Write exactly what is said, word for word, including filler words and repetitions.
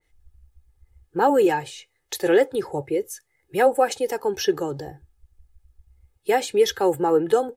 Mały Jaś, czteroletni chłopiec, miał właśnie taką przygodę. Jaś mieszkał w małym domku